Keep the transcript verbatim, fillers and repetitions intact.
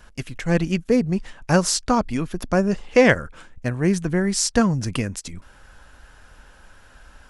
If you try to evade me, I'll stop you if it's by the hair, and raise the very stones against you.